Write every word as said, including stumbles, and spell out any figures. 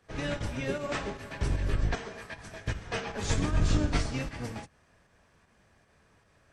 give you as much as you can.